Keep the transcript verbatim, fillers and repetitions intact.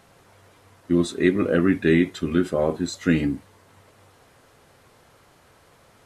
He was able every day to live out his dream.